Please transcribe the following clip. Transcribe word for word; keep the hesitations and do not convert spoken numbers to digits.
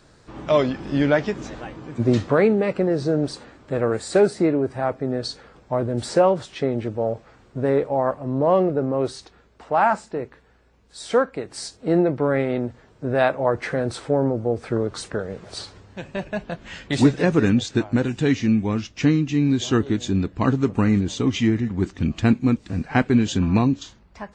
Oh, you, you like it? The brain mechanisms that are associated with happiness are themselves changeable. They are among the most plastic circuits in the brain that are transformable through experience. With evidence that meditation was changing the circuits in the part of the brain associated with contentment and happiness in monks,